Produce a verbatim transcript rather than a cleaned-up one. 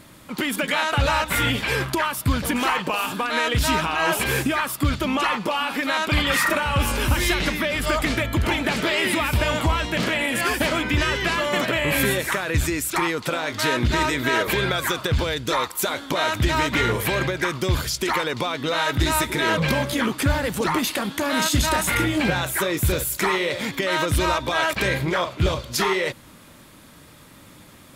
Pizda gara lații, tu asculti mai Bach, Vanelli și House. Eu ascult mai Bach, în aprilie Strauss. Așa că vezi, de când te cuprinde benzi, o ardem cu alte benzi, eroi din alte alte benzi. În fiecare zi scriu, trag gen B D V. Filmează-te băi doc, țac pac, D V D. Vorbe de duh, știi că le bag live din sicriu. Doc e lucrare, vorbești cam tare și ăștia scriu. Lasă-i să scrie, că ai văzut la Bach tehnologie.